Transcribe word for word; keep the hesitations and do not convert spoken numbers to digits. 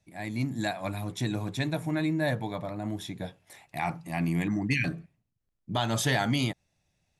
Aileen, la- o las och- los ochenta fue una linda época para la música a, a nivel mundial. Va, no sé, a mí.